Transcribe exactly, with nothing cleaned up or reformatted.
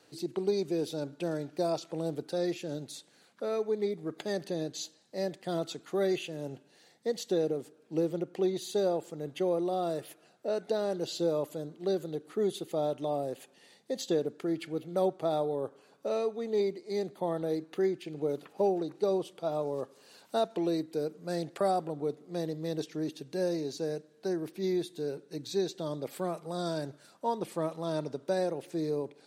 As believism during gospel invitations, uh, we need repentance and consecration instead of living to please self and enjoy life, uh, dying to self and living the crucified life. Instead of preaching with no power, uh, we need incarnate preaching with Holy Ghost power. I believe the main problem with many ministries today is that they refuse to exist on the front line, on the front line of the battlefield.